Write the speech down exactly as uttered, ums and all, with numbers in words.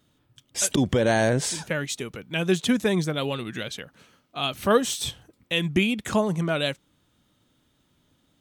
Stupid uh, ass. Very stupid. Now, there's two things that I want to address here. Uh, first, Embiid calling him out after